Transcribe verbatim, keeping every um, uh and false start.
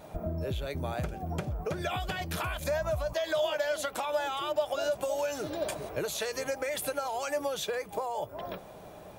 Det er så ikke mig, men... Nu lukker I kraftedeme for det lort, ellers så kommer jeg op og rydder bålet. Eller sæt i det mindste noget ordentligt musik på.